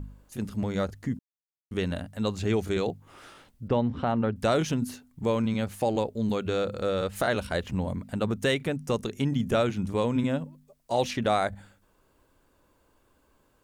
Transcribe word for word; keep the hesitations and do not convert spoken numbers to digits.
twintig miljard kuub winnen, en dat is heel veel, dan gaan er duizend woningen vallen onder de uh, veiligheidsnorm. En dat betekent dat er in die duizend woningen, als je daar